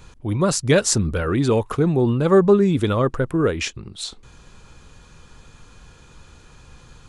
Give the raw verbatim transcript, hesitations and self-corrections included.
We must get some berries or Clem will never believe in our preparations.